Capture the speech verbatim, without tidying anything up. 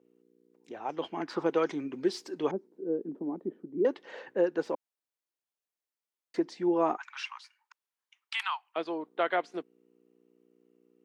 Ja, noch mal zur Verdeutlichung. Du bist du hast, äh, Informatik studiert, äh, das jetzt Jura angeschlossen? Genau, also da gab's 'ne